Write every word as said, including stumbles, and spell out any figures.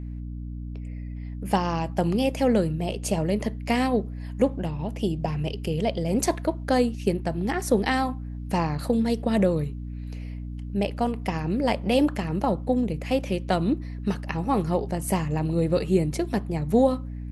Và Tấm nghe theo lời mẹ trèo lên thật cao. Lúc đó thì bà mẹ kế lại lén chặt gốc cây, khiến Tấm ngã xuống ao và không may qua đời. Mẹ con Cám lại đem Cám vào cung để thay thế Tấm, mặc áo hoàng hậu và giả làm người vợ hiền trước mặt nhà vua.